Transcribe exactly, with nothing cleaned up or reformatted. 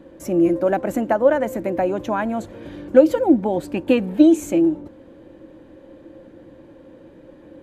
La presentadora de setenta y ocho años lo hizo en un bosque que dicen